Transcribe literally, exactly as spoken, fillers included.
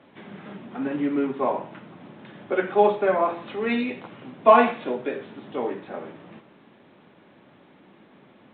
and then you move on. But of course there are three vital bits to storytelling.